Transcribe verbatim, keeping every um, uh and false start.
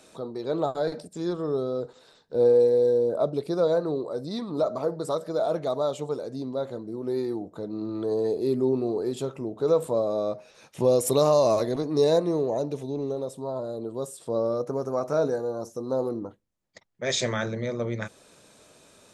كان بيغني حاجات كتير آه، آه، قبل كده يعني وقديم. لا بحب ساعات كده ارجع بقى اشوف القديم بقى كان بيقول ايه، وكان آه، ايه لونه وايه شكله وكده. ف فصراحة عجبتني يعني، وعندي فضول ان انا اسمعها يعني. بس فتبقى تبعتها لي يعني، انا هستناها منك. ماشي يا معلم، يلا بينا.